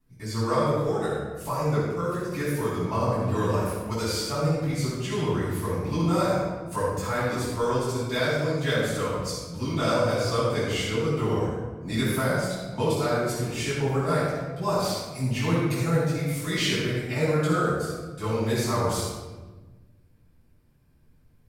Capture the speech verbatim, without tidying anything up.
is around the corner. Find the perfect gift for the mom in your life with a stunning piece of jewelry from Blue Nile. From timeless pearls to dazzling gemstones, Blue Nile has something she'll adore. Need it fast? Most items can ship overnight. Plus, enjoy guaranteed free shipping and returns. Don't miss our